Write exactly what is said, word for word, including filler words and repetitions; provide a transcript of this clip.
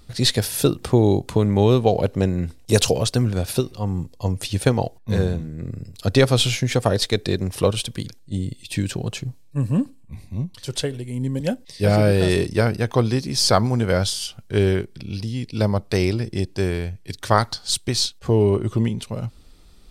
faktisk er fed på, på en måde, hvor at man, jeg tror også, den vil være fed om, om fire fem år. Mm. Øhm, og derfor så synes jeg faktisk, at det er den flotteste bil i, i tyve toogtyve. Mm-hmm. Mm-hmm. Totalt ikke enig, men ja. Jeg, øh, jeg, jeg går lidt i samme univers. Øh, lige lad mig dale et, øh, et kvart spids på økonomien, tror jeg.